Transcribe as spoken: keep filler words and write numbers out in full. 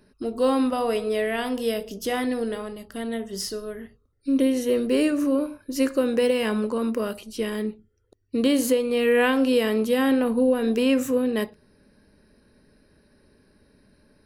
Mgomba wenye rangi ya kijani unaonekana vizuri. Ndizi mbivu ziko mbele ya mgomba wa kijani. Ndizi zenye rangi ya njano huwa mbivu na